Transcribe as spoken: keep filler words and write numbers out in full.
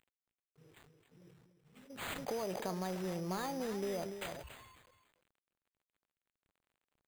Сколько моей маме лет?